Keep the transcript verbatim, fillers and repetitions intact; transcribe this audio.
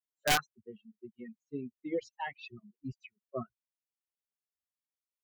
Fast Division began seeing fierce action on the Eastern Front.